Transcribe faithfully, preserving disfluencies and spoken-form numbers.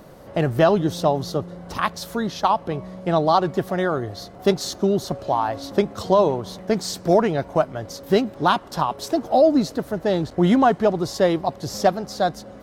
and avail yourselves of tax-free shopping in a lot of different areas. Think school supplies, think clothes, think sporting equipment, think laptops, think all these different things where you might be able to save up to seven cents